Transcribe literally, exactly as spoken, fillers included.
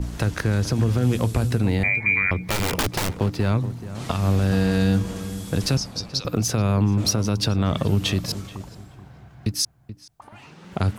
tak som bol veľmi opatrný, odtiaľ potiaľ, ale čas som sa začal naučiť. A